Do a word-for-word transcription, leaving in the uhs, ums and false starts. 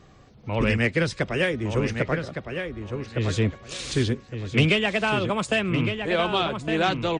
Molt bé. Dimecres cap allà i dijous cap allà. Cap allà i dijous cap allà. Sí, sí. sí, sí. sí, sí. Minguella, què tal? Sí, sí. Com estem? Minguella, què tal? Com estem? Mirat del